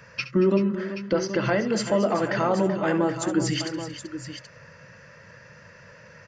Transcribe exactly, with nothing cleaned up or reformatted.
spüren, das geheimnisvolle Arkanum einmal zu Gesicht.